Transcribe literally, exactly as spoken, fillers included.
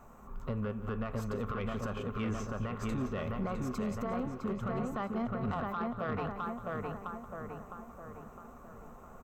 And the, the next the information the session is session next is Tuesday. Next Tuesday, the twenty-second, at five thirty.